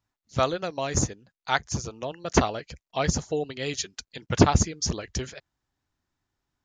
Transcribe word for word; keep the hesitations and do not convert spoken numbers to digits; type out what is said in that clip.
Valinomycin acts as a non-metallic isoforming agent in potassium-selective enzymes.